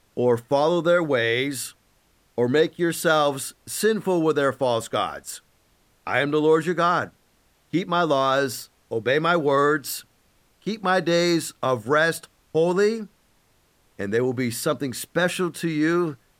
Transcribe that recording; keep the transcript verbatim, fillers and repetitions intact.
or follow their ways, or make yourselves sinful with their false gods. I am the Lord your God. Keep my laws, obey my words, keep my days of rest holy, and they will be something special to you